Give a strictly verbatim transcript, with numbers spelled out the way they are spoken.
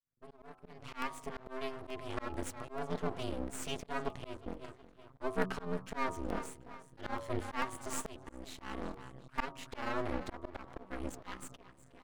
Walking past in the morning, they beheld this poor little being seated on the pavement, overcome with drowsiness, and often fast asleep in the shadow, crouched down and doubled up over his basket.